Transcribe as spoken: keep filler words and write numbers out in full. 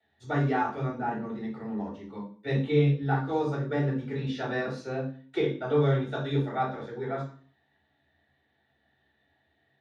Sbagliato ad andare in ordine cronologico, perché la cosa più bella di Grishaverse, che da dove ho iniziato io fra l'altro a seguir la s